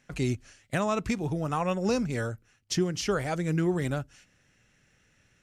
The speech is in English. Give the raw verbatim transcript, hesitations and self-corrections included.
hockey, and a lot of people who went out on a limb here to ensure having a new arena.